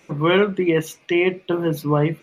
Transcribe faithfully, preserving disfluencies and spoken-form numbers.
Willed the estate to his wife.